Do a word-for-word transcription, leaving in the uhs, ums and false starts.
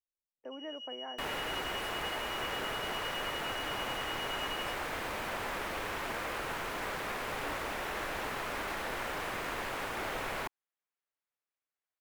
طويلة رفيعة دي.